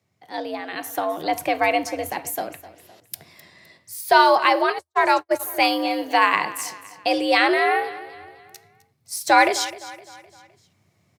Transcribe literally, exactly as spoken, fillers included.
Eliana. So let's get right into this episode. So I want to start off with saying that Eliana started